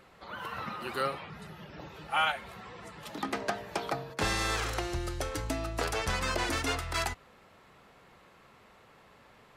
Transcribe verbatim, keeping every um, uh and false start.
You go? All right.